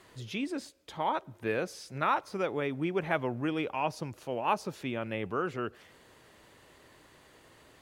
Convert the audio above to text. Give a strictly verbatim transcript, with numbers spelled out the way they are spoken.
Jesus taught this not so that way we would have a really awesome philosophy on neighbors or